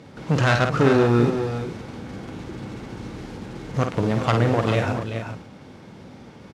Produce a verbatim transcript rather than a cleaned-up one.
คุณทาครับคือรถผมยังผ่อนไม่หมดเลยครับ